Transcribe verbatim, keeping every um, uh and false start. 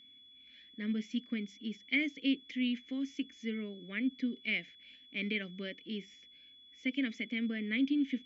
Number sequence is S eight three four six zero one two F and date of birth is second of September nineteen fifty.